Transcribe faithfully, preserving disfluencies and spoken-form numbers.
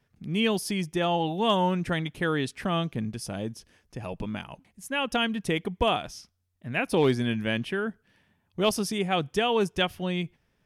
Neil sees Dell alone trying to carry his trunk and decides to help him out. It's now time to take a bus, and that's always an adventure. We also see how Dell is definitely